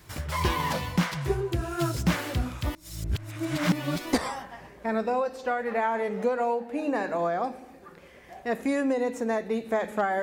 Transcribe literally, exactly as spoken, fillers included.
And although it started out in good old peanut oil, in a few minutes in that deep fat fryer